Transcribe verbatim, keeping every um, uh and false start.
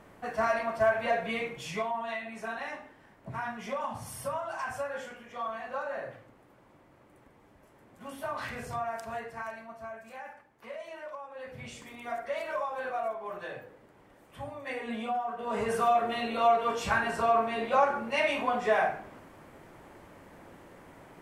تعلیم و تربیت به یک جامعه میزنه پنجاه سال اثرش رو تو جامعه داره. دوستان خسارت‌های تعلیم و تربیت غیر قابل پیش بینی و غیر قابل برآورده. تو میلیارد و هزار میلیارد و چند هزار میلیارد نمی گنجد.